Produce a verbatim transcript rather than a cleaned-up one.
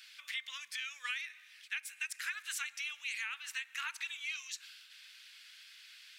People who do, right? That's, that's kind of this idea we have, is that God's going to use